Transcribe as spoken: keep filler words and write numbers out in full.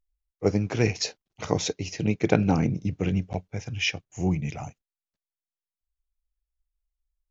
Roedd yn grêt achos aethon ni gyda nain i brynu popeth yn y siop fwy neu lai.